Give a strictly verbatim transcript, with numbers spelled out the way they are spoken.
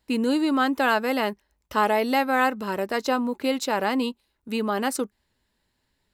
तिनूय विमानतळांवेल्यान थारायल्ल्या वेळार भारताच्या मुखेल शारांनी विमानां सुट्टात.